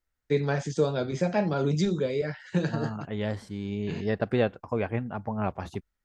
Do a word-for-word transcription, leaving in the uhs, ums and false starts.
Tin mahasiswa nggak bisa kan malu juga ya. Ah, iya sih. Ya tapi ya, aku yakin apa nggak pasti